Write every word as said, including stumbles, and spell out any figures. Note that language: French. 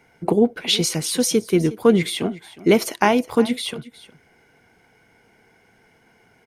Le groupe chez sa société de production, Left Eye Productions.